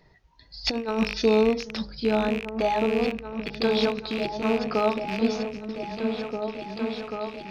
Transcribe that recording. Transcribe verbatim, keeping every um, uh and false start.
Son ancienne structure interne est aujourd'hui encore visible.